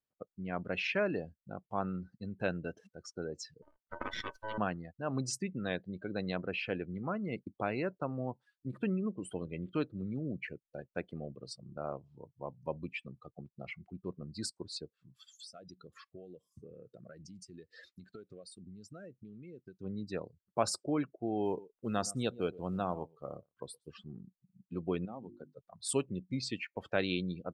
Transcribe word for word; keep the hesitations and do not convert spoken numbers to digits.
не обращали, да, pun intended, так сказать, внимания. Да, мы действительно на это никогда не обращали внимания, и поэтому никто не, ну, условно говоря, никто этому не учит так, таким образом, да, в, в, в обычном каком-то нашем культурном дискурсе, в, в садиках, в школах, там, родители. Никто этого особо не знает, не умеет, этого не делать. Поскольку у нас нету этого навыка, просто потому что любой навык — это там сотни тысяч повторений